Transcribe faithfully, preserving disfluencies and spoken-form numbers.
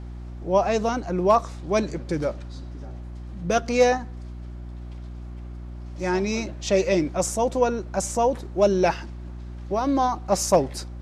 وأيضا الوقف والابتداء. بقي يعني شيئين، الصوت والصوت واللحن. وأما الصوت